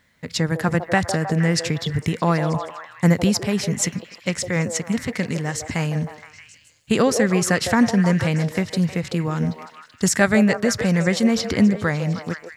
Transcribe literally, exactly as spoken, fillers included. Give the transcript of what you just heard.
recovered better than those treated with the oil, and that these patients experienced significantly less pain. He also researched phantom limb pain in fifteen fifty-one, discovering that this pain originated in the brain,